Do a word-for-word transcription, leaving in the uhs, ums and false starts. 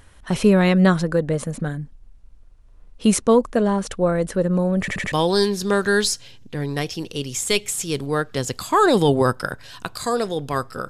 I fear I am not a good businessman. He spoke the last words with a momentary... Mullins murders. During nineteen eighty-six, he had worked as a carnival worker, a carnival barker,